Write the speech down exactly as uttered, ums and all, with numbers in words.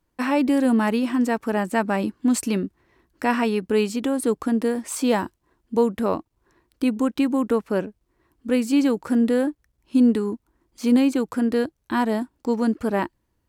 गाहाय धोरोमारि हानजाफोरा जाबाय मुस्लिम, गाहायै ब्रैजिद' जौखोन्दो शिया, बौद्ध, तिब्बती बौद्धफोर, ब्रैजि जौखोन्दो हिन्दु, जिनै जौखोन्दो आरो गुबुनफोरा।